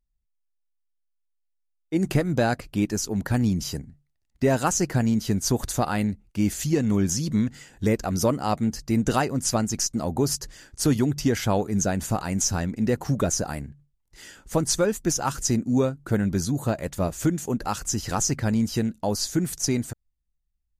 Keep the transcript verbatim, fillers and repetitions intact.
In Kemberg geht es um Kaninchen. Der Rassekaninchen-Zuchtverein G vier null sieben lädt am Sonnabend, den dreiundzwanzigsten August, zur Jungtierschau in sein Vereinsheim in der Kuhgasse ein. Von zwölf bis achtzehn Uhr können Besucher etwa fünfundachtzig Rassekaninchen aus fünfzehn